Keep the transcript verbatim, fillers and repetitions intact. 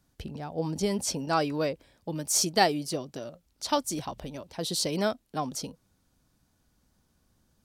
平遥。我们今天请到一位我们期待已久的超级好朋友，他是谁呢？让我们请